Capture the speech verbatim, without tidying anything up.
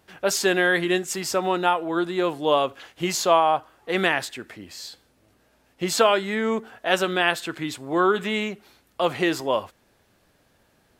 a sinner. He didn't see someone not worthy of love. He saw a masterpiece. He saw you as a masterpiece worthy of his love.